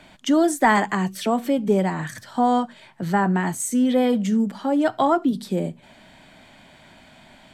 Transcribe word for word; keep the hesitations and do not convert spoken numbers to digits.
جز در اطراف درختها و مسیر جوبهای آبی که